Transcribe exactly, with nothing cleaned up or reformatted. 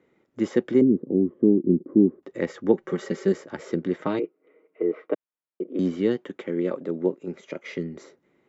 Discipline is also improved as work processes are simplified and staff find it easier to carry out the work instructions.